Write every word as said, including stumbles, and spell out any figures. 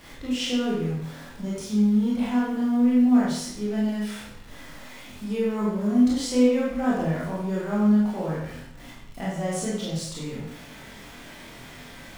to show you that you need have no remorse, even if you are willing to save your brother of your own accord, as I suggest to you.